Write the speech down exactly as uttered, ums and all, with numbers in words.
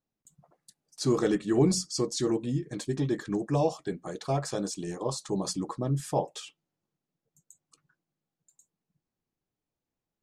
Zur Religionssoziologie entwickelte Knoblauch den Beitrag seines Lehrers Thomas Luckmann fort.